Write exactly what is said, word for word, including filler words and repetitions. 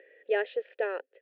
Yasha stopped.